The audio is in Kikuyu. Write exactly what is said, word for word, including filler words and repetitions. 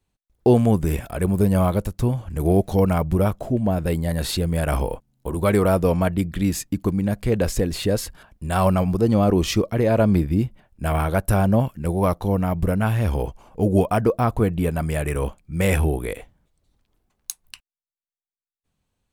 Ũmũthĩ arĩ mũthenya wa gatatũ nĩ gũgũkorwo na mbura kuma thaa inyanya cia mĩaraho. Ũrugarĩ ũrathoma degrees ikũmi na kenda Celsius, na ona mũthenya wa rũciũ arĩ aramithi na wa gatano nĩ gũgakorwo na mbura na heho, ũguo andũ a kwendia na mĩarĩro mehũge.